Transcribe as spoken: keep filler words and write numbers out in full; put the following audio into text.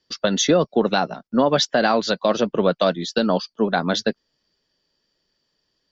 La suspensió acordada no abastarà els acords aprovatoris de nous programes d'actuació.